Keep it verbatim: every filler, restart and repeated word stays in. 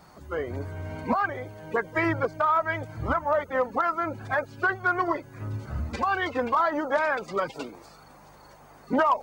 things. Money can feed the starving, liberate the imprisoned, and strengthen the weak. Money can buy you dance lessons. No.